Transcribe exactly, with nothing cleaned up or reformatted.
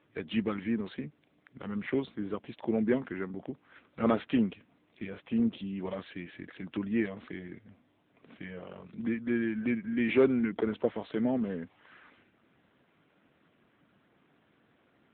Il y a J Balvin aussi, la même chose, des artistes colombiens que j'aime beaucoup. Il y en a Sting, il y a Sting qui, voilà, c'est le taulier, hein, c'est, euh, les, les, les jeunes ne connaissent pas forcément, mais